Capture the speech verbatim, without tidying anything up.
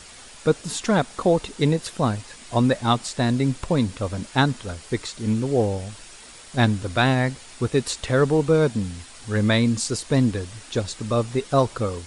but the strap caught in its flight on the outstanding point of an antler fixed in the wall, and the bag, with its terrible burden, remained suspended just above the alcove